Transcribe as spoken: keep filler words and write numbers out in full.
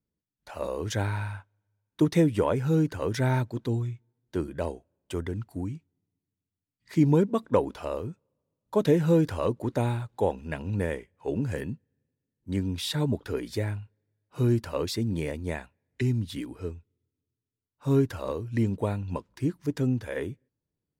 Thở ra. Tôi theo dõi hơi thở ra của tôi từ đầu cho đến cuối. Khi mới bắt đầu thở, có thể hơi thở của ta còn nặng nề, hỗn hển. Nhưng sau một thời gian, hơi thở sẽ nhẹ nhàng, êm dịu hơn. Hơi thở liên quan mật thiết với thân thể.